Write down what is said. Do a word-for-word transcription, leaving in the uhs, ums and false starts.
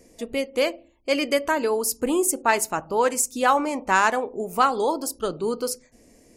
do P T, ele detalhou os principais fatores que aumentaram o valor dos produtos